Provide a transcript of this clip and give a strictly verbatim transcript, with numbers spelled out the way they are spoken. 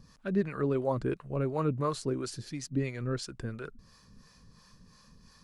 I didn't really want it. What I wanted mostly was to cease being a nurse attendant.